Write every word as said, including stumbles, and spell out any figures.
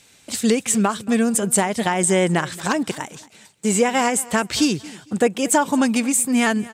Netflix macht mit uns eine Zeitreise nach Frankreich. Die Serie heißt Tapis und da geht es auch um einen gewissen Herrn